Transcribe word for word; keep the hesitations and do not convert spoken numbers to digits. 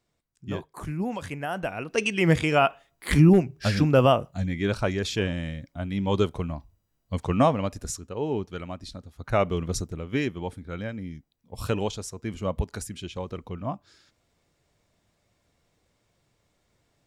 לא, כלום, אחי, נדה, לא תגיד לי מחירה, כלום, שום דבר. אני אגיד לך, יש, אני מאוד אוהב קולנוע. אוהב קולנוע, ולמדתי תסריטאות, ולמדתי שנת הפקה באוניברסיטת תל אביב, ובאופן כללי אני אוכל ראש הסרטים ושומע פודקאסטים של שעות על קולנוע.